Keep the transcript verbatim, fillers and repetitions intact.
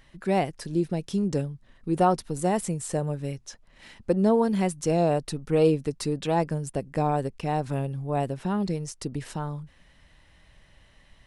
regret to leave my kingdom without possessing some of it, but no one has dared to brave the two dragons that guard the cavern where the fountain is to be found.